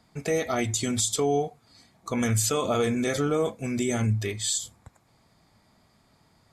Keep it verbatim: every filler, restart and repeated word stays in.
iTunes Store comenzó a venderlo un día antes.